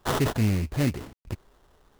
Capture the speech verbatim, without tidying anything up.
fifteen pending.